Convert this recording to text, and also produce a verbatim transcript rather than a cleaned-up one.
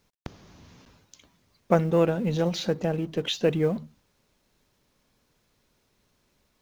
Pandora és el satèl·lit exterior?